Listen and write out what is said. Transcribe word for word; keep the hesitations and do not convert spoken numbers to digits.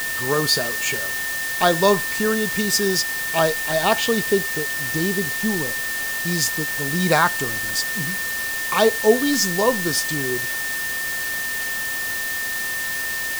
gross out show. I love period pieces. I, I actually think that David Hewlett, he's the, the lead actor in this. Mm-hmm. I always love this dude